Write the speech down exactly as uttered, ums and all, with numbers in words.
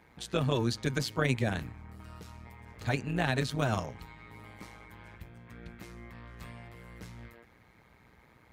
the hose to the spray gun. Tighten that as well.